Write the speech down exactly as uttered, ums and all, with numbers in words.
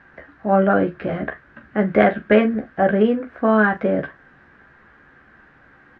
o Loegr yn derbyn yr un ffoadur.